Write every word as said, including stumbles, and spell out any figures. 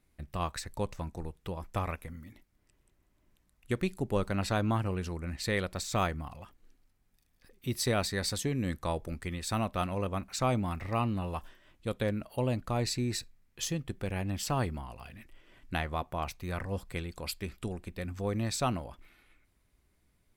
taakse kotvan kuluttua tarkemmin. Jo pikkupoikana sain mahdollisuuden seilata Saimaalla. Itse asiassa synnyinkaupunkini sanotaan olevan Saimaan rannalla, joten olen kai siis syntyperäinen saimaalainen, näin vapaasti ja rohkelikosti tulkiten voinee sanoa.